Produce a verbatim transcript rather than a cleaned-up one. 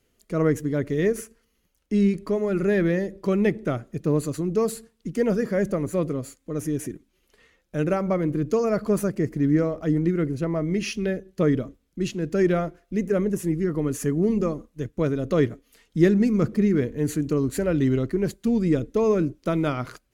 que ahora voy a explicar qué es, y cómo el Rebbe conecta estos dos asuntos y qué nos deja esto a nosotros, por así decir. El Rambam, entre todas las cosas que escribió, hay un libro que se llama Mishneh Torah. Mishneh Torah literalmente significa como el segundo después de la Torah. Y él mismo escribe en su introducción al libro que uno estudia todo el Tanaj,